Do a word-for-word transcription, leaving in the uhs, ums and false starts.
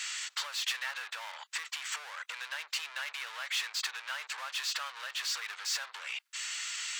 plus Janata Dal, fifty-four, in the nineteen ninety elections to the ninth Rajasthan Legislative Assembly.